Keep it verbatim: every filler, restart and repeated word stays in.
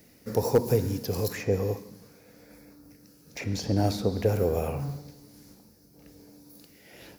pochopení toho všeho, čím si nás obdaroval.